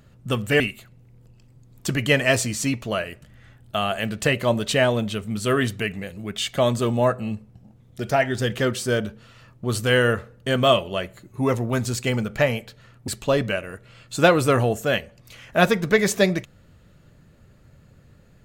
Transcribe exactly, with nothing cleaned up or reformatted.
the very week to begin S E C play uh, and to take on the challenge of Missouri's big men, which Cuonzo Martin, the Tigers head coach, said was their M O. Like, whoever wins this game in the paint will play better. So that was their whole thing. And I think the biggest thing to